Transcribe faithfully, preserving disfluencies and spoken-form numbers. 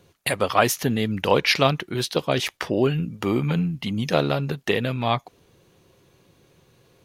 Er bereiste neben Deutschland, Österreich, Polen, Böhmen, die Niederlande, Dänemark